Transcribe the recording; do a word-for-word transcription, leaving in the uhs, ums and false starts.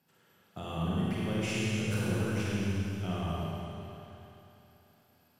uh, manipulation, the coercion, um,